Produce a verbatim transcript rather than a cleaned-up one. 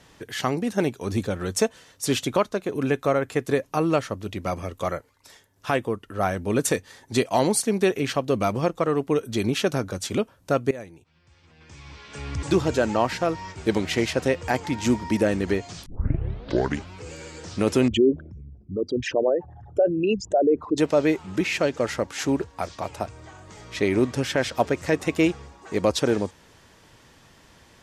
সাংবিধানিক অধিকার রয়েছে সৃষ্টিকর্তাকে উল্লেখ করার ক্ষেত্রে আল্লাহ শব্দটি ব্যবহার করার। হাইকোর্ট রায় বলেছে যে অমুসলিমদের এই শব্দ ব্যবহার করার উপর যে নিষেধাজ্ঞা ছিল তা বেআইনি। দু হাজার নয় সাল এবং সেই সাথে একটি যুগ বিদায় নেবে। নতুন যুগ, নতুন সময় তার নিজ তালে খুঁজে পাবে বিস্ময়কর সব সুর আর কথা। সেই রুদ্ধশ্বাস অপেক্ষায় থেকেই এবছরের মতো